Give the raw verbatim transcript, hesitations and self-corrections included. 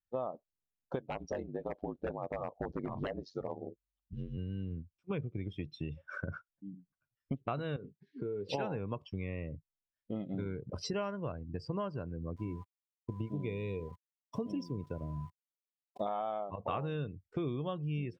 그 남자인 내가 볼 때마다 어, 되게 미안해지더라고. 음, 충분히 그렇게 느낄 수 있지. 나는 그 싫어하는 어. 음악 중에 응, 응. 그 막 싫어하는 건 아닌데 선호하지 않는 음악이 그 미국의 응. 컨트리송 있잖아. 아, 아, 나는 그 음악이